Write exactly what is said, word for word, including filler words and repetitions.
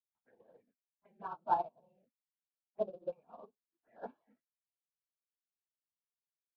and not by any, anything else there.